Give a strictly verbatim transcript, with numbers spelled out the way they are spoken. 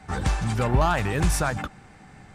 The line inside.